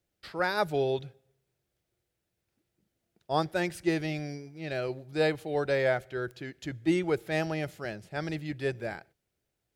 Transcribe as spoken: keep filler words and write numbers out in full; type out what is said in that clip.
traveled on Thanksgiving, you know, day before, day after, to, to be with family and friends. How many of you did that?